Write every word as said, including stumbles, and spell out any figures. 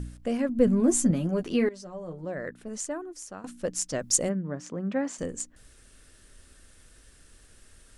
They have been listening with ears all alert for the sound of soft footsteps and rustling dresses.